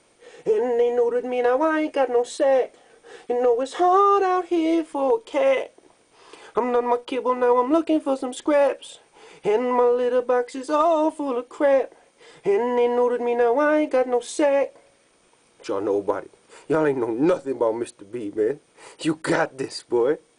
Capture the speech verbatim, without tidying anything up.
And they know that me now I ain't got no sack. You know it's hard out here for a cat. I'm done my kibble, now I'm looking for some scraps. And my litter box is all full of crap. And they know that me now I ain't got no sack. Y'all know about it. Y'all ain't know nothing about Mister B, man. You got this, boy.